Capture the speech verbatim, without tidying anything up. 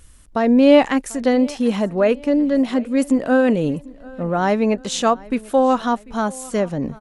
By mere accident he had wakened and had risen early, arriving at the shop before half past seven.